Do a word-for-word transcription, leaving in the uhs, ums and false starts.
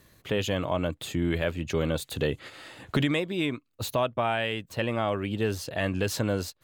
Pleasure and honor to have you join us today. Could you maybe start by telling our readers and listeners